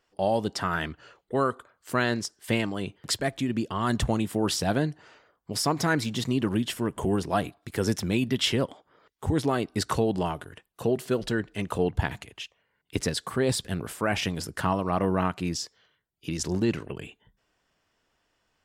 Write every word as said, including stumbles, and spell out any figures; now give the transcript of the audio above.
all the time. Work, friends, family expect you to be on twenty-four seven. Well, sometimes you just need to reach for a Coors Light because it's made to chill. Coors Light is cold lagered, cold filtered, and cold packaged. It's as crisp and refreshing as the Colorado Rockies. It is literally